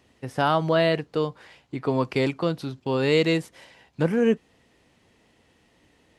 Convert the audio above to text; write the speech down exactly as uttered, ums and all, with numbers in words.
estaba muerto y como que él con sus poderes, no lo